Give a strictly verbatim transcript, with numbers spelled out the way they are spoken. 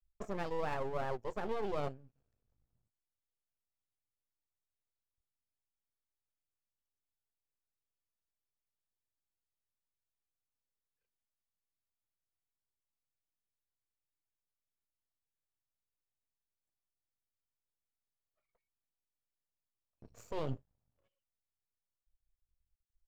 personalidad, wow, te salió bien. Sí,